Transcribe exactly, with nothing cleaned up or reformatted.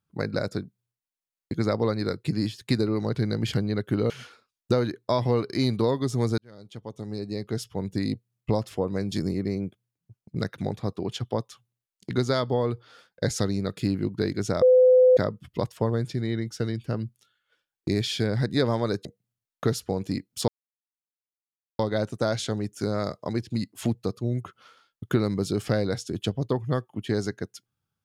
majd lehet, hogy igazából annyira kiderül majd, hogy nem is annyira külön. De hogy ahol én dolgozom, az egy olyan csapat, ami egy ilyen központi platform engineeringnek mondható csapat. Igazából es er i-nak hívjuk, de igazából platform engineering szerintem. És hát nyilván van egy központi szolgáltatás, amit, amit mi futtatunk a különböző fejlesztő csapatoknak, úgyhogy ezeket